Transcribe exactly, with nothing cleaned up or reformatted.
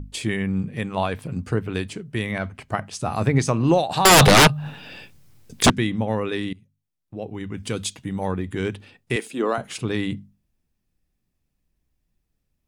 fortune in life and privilege of being able to practice that. I think it's a lot harder to be morally, what we would judge to be morally good, if you're actually